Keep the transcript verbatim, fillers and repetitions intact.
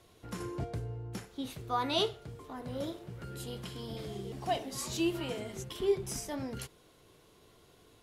He's funny. Funny. Cheeky. Quite mischievous. Cute some.